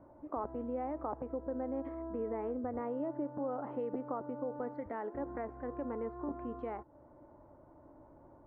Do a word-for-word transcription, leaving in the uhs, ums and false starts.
Copy लिया है, copy के ऊपर मैंने डिज़ाइन बनाई है, फिर हेवी कॉपी को ऊपर से डालकर प्रेस करके मैंने उसको खींचा है।